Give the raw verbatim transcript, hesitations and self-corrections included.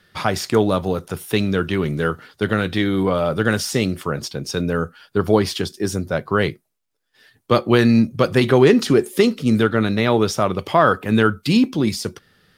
high skill level at the thing they're doing. They're they're going to do uh, they're going to sing, for instance, and their their voice just isn't that great. But when but they go into it thinking they're going to nail this out of the park, and they're deeply surprised